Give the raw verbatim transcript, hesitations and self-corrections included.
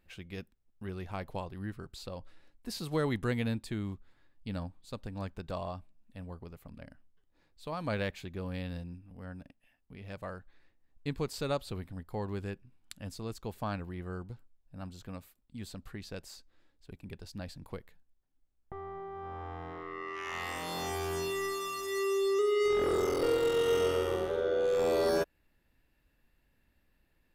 actually get really high quality reverb. So this is where we bring it into, you know, something like the D A W and work with it from there. So I might actually go in and we're in, we have our input set up so we can record with it. And so let's go find a reverb, and I'm just going to use some presets so we can get this nice and quick.